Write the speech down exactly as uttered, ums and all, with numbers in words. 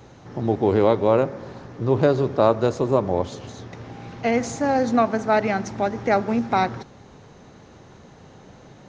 como ocorreu agora, no resultado dessas amostras. Essas novas variantes podem ter algum impacto